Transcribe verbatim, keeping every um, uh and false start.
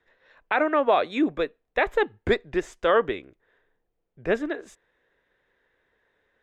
I don't know about you, but that's a bit disturbing, doesn't it?